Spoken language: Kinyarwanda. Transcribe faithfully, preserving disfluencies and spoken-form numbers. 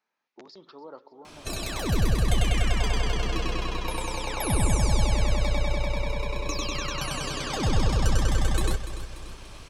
ubu sinshobora kubona